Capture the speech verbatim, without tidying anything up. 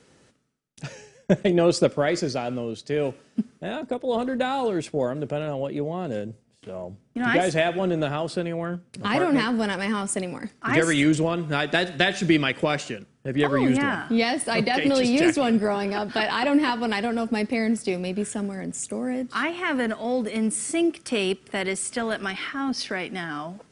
I noticed the prices on those too. Yeah, a couple of hundred dollars for them, depending on what you wanted. So, you, know, you guys I, have one in the house anywhere? Apartment? I don't have one at my house anymore. Did I you ever use one? I, that that should be my question. Have you ever oh, used yeah. one? Yes, I okay, definitely used checking. one growing up, but I don't have one. I don't know if my parents do. Maybe somewhere in storage. I have an old N Sync tape that is still at my house right now.